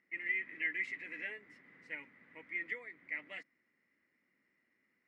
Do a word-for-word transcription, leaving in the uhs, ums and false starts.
Introduce you to the dent. So hope you enjoy. God bless.